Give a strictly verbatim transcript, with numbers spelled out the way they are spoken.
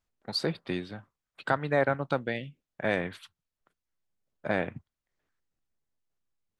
Com certeza. Ficar minerando também. É, é.